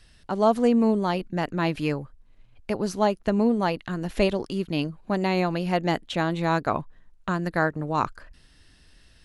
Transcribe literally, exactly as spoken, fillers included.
A lovely moonlight met my view. It was like the moonlight on the fatal evening when Naomi had met John Jago on the garden walk.